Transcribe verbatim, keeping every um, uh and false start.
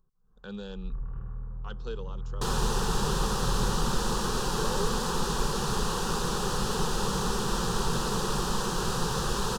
And then I played a lot of treble.